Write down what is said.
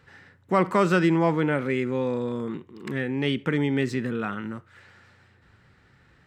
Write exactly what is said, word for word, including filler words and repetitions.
qualcosa di nuovo in arrivo eh, nei primi mesi dell'anno.